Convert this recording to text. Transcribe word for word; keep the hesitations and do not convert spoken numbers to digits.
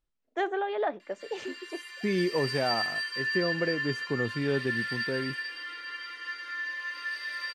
Desde lo biológico, sí. Sí, o sea, este hombre desconocido desde mi punto de vista